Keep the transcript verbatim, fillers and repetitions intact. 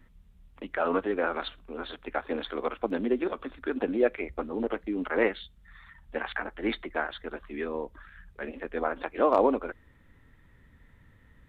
y cada uno tiene que dar las, las explicaciones que le corresponden. Mire, yo al principio entendía que cuando uno recibe un revés de las características que recibió la iniciativa Arancha Quiroga, bueno, que